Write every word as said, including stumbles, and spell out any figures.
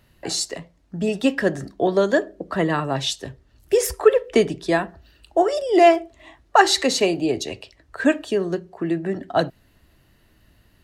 İşte bilge kadın olalı ukalalaştı. Biz kulüp dedik ya. O ille başka şey diyecek. kırk yıllık kulübün adı